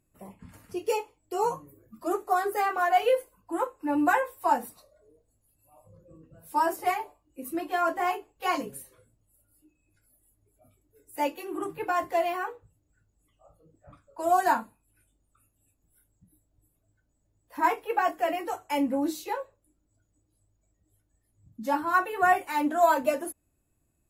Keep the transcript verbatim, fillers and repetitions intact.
ठीक है, तो ग्रुप कौन सा है हमारा? ये ग्रुप नंबर फर्स्ट फर्स्ट है। इसमें क्या होता है? कैलिक्स। सेकंड ग्रुप की बात करें हम, कोरोला। थर्ड की बात करें तो एंड्रोशियम। जहां भी वर्ड एंड्रो आ गया तो